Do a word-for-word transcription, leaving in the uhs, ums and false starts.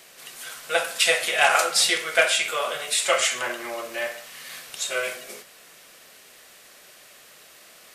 Let's check it out and see if we've actually got an instruction manual on there. So